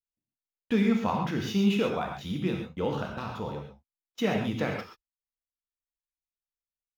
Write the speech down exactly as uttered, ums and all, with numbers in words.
对于防治心血管疾病有很大作用，建议在